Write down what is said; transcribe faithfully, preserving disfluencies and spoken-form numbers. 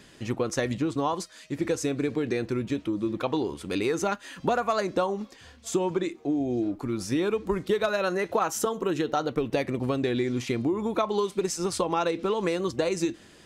de quando sai vídeos novos e fica sempre por dentro de tudo do Cabuloso, beleza? Bora falar então sobre o Cruzeiro, porque galera, na equação projetada pelo técnico Vanderlei Luxemburgo, o Cabuloso precisa somar aí pelo menos dez vitórias